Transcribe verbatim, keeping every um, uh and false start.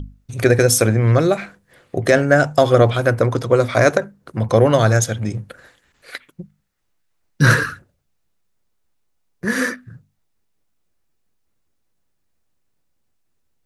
كده كده السردين مملح. وكلنا اغرب حاجه انت ممكن تاكلها في حياتك، مكرونه وعليها سردين.